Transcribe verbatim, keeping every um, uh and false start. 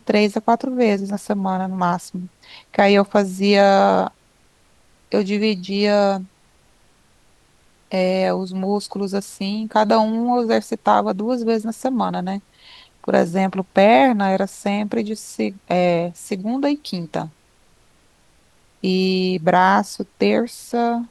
três a quatro vezes na semana, no máximo. Que aí eu fazia, eu dividia é, os músculos assim, cada um eu exercitava duas vezes na semana, né? Por exemplo, perna era sempre de se- é, segunda e quinta. E braço, terça